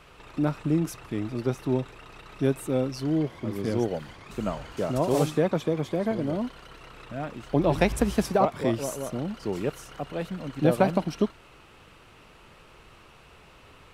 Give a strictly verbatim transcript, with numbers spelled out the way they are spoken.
nach links bringst. Also dass du jetzt äh, so rumfährst. Also so rum, genau. Ja. Genau, so aber stärker, stärker, stärker, so genau. Ja, ich und auch rechtzeitig das wieder abbrichst. So. so, jetzt abbrechen und wieder ja, vielleicht rein. Noch ein Stück.